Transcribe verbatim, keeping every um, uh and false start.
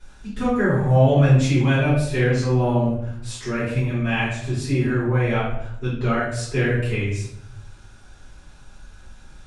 He took her home, and she went upstairs alone, striking a match to see her way up the dark staircase.